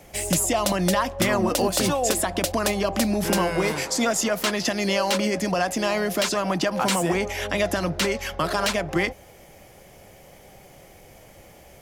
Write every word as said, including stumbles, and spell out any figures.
Ici I'm a knockdown with ocean. C'est ça qui est point y'all please move from my way. So you see your friend shining there, I won't be hitting, but I think I ain't fresh, so I'm a jumping from my way. I ain't got time to play, my kind of get break.